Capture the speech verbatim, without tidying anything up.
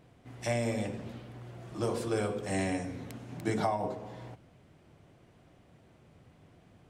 and Lil Flip and Big Hog.